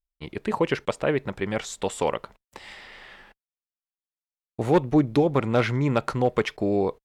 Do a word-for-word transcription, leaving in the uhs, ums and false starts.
и ты хочешь поставить, например, сто сорок. Вот будь добр, нажми на кнопочку